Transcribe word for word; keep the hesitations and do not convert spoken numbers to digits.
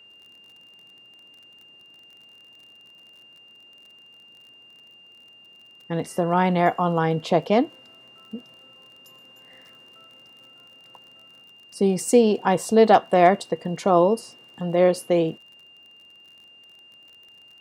And it's the Ryanair online check-in. So you see I slid up there to the controls, and there's the